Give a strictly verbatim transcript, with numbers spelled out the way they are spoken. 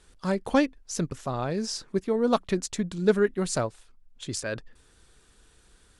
"I quite sympathize with your reluctance to deliver it yourself," she said.